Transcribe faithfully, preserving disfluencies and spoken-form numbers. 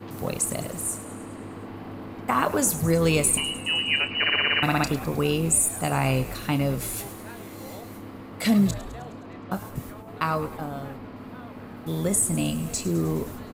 voices. That was really a one of my takeaways that I kind of conjured up out of listening to